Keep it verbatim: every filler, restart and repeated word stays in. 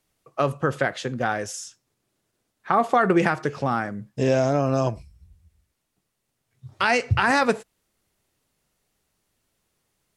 of perfection, guys? How far do we have to climb? Yeah, I don't know. I I have a th-